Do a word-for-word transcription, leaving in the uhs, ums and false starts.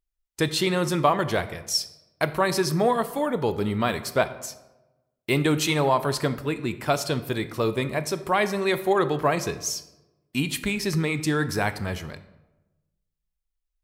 to chinos and bomber jackets, at prices more affordable than you might expect. Indochino offers completely custom-fitted clothing at surprisingly affordable prices. Each piece is made to your exact measurement.